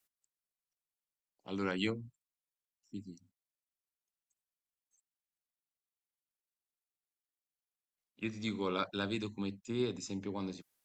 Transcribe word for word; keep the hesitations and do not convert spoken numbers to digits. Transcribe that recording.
Allora io, sì, sì. Io ti dico, la, la vedo come te, ad esempio, quando si